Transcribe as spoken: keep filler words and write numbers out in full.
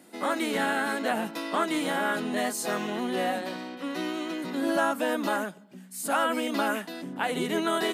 On the under, on the under, some love, ma. Sorry, ma. I didn't know that.